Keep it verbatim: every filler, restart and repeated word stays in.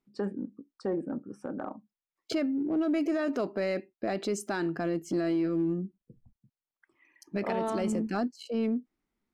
Ce, ce exemplu să dau? Ce un obiectiv al tău pe, pe acest an care ți l-ai, pe care um, ți l-ai setat și...